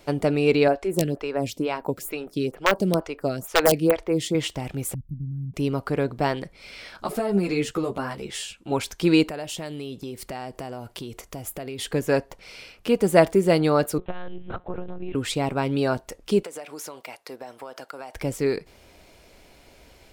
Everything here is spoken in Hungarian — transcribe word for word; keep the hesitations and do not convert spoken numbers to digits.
Évente méri a tizenöt éves diákok szintjét matematika, szövegértés és természettudomány témakörökben. A felmérés globális. Most kivételesen négy év telt el a két tesztelés között. kétezer-tizennyolc után a koronavírus járvány miatt kétezer-huszonkettőben volt a következő.